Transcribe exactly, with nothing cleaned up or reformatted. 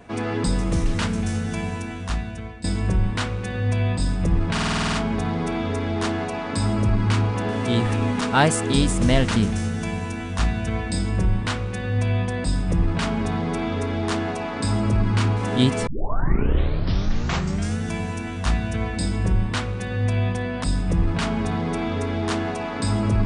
If ice is melted, it